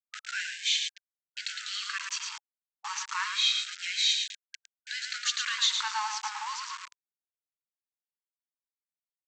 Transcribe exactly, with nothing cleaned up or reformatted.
казалось вам розовым.